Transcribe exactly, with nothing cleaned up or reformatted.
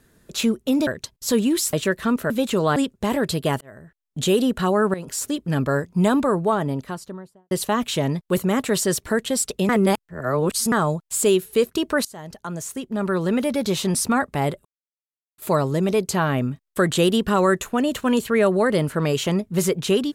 to indicate so you as your comfort visual sleep better together. J D Power ranks Sleep Number number one in customer satisfaction with mattresses purchased in a Necros. Now, save fifty percent on the Sleep Number limited edition smart bed for a limited time. For J D Power twenty twenty-three award information, visit J D